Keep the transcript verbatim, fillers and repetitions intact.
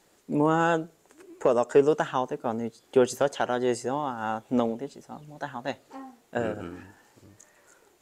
mua phở đó khơi lúa ta hao thế còn thì cho chỉ số chả ra gì xíu à nồng thế chỉ số mua ta hao thế ờ